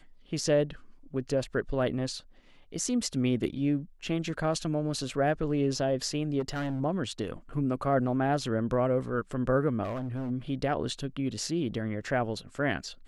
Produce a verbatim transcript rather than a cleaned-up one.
he said, with desperate politeness. "It seems to me that you change your costume almost as rapidly as I have seen the Italian mummers do, whom the Cardinal Mazarin brought over from Bergamo, and whom he doubtless took you to see during your travels in France."